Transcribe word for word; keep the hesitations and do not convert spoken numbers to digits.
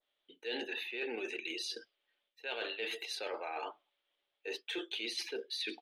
Ddan deffir n udlis, taɣelnaft tis rebɛa d tukkist seg